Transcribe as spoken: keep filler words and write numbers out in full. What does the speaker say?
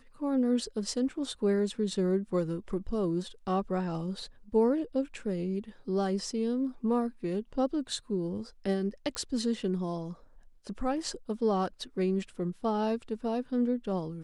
corners of central squares reserved for the proposed Opera House, Board of Trade, Lyceum, Market, Public Schools, and Exposition Hall. The price of lots ranged from five to five hundred dollars.